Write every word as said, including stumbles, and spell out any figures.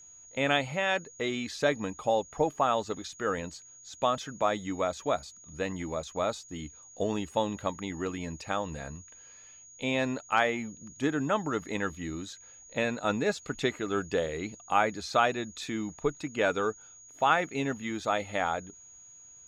And I had a segment called Profiles of Experience, sponsored by U S West, then U S West, the only phone company really in town then. And I did a number of interviews, and on this particular day, I decided to put together five interviews I had